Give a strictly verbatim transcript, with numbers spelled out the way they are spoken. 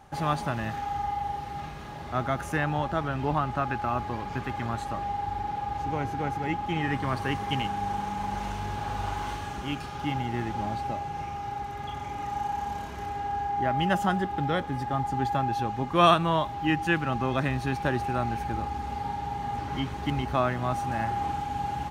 しましたね。あ、学生も多分ご飯食べた後出てきました。すごいすごいすごい、一気に出てきました。一気に一気に出てきました。いや、みんなさんじゅっぷんどうやって時間潰したんでしょう。僕はあの YouTube の動画編集したりしてたんですけど、一気に変わりますね。